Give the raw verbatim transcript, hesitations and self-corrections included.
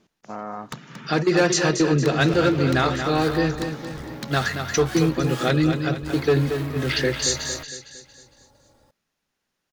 Adidas hatte unter anderem die Nachfrage nach Jogging- und Running-Artikeln unterschätzt.